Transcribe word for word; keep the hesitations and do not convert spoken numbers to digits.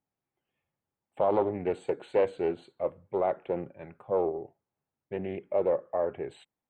Following the successes of Blackton and Cole, many other artists